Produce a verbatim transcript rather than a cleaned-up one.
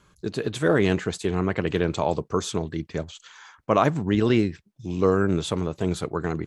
It's, it's very interesting. I'm not going to get into all the personal details, but I've really learned some of the things that we're going to be